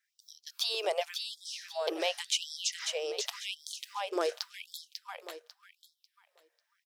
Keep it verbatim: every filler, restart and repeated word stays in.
the team and everything and make a change. Change might might work.